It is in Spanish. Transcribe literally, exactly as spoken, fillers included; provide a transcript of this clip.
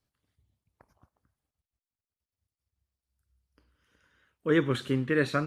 Oye, pues qué interesante.